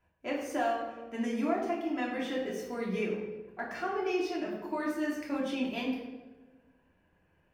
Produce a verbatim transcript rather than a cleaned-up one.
If so, then the Your Techie membership is for you. Our combination of courses, coaching, and